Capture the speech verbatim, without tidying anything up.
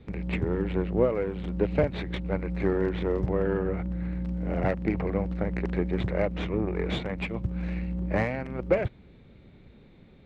Expenditures as well as defense expenditures uh, where uh, our people don't think that they're just absolutely essential. And the best